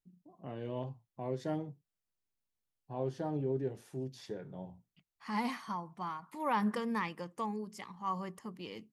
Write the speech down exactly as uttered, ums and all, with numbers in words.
哎呦，好像好像有点肤浅哦。还好吧，不然跟哪一个动物讲话会特别